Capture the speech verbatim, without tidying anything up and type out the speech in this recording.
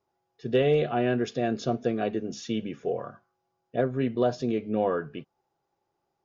Today I understand something I didn't see before. Every blessing ignored